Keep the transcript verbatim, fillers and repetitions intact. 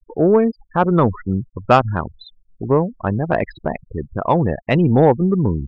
I've always had a notion of that house, although I never expected to own it any more than the moon.